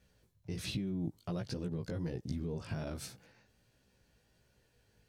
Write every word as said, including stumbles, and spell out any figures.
if you elect a Liberal government, you will have